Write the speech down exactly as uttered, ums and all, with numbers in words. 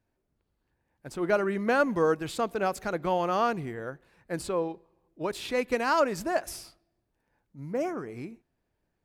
And so we got to remember there's something else kind of going on here. And so what's shaken out is this. Mary